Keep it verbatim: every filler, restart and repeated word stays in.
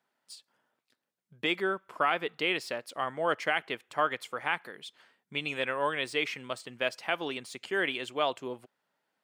Bigger private datasets are more attractive targets for hackers, meaning that an organization must invest heavily in security as well to avoid